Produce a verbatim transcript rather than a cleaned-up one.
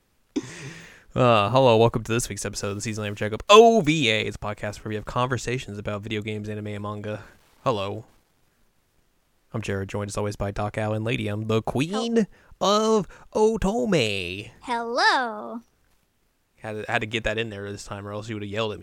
Uh, hello, welcome to this week's episode of the Season Labor Checkup O V A. It's a podcast where we have conversations about video games, anime, and manga. Hello. I'm Jared, joined as always by Doc Al and Lady M, the Queen oh. of Otome. Hello. Had to, had to get that in there this time or else you would have yelled at